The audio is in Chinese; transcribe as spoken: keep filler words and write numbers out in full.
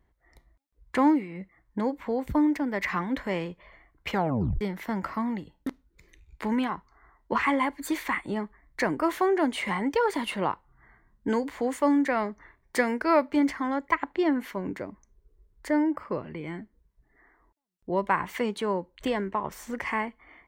终于，奴仆风筝的长腿飘进粪坑里。不妙，我还来不及反应，整个风筝全掉下去了。奴仆风筝整个变成了大便风筝，真可怜。我把废旧电报撕开，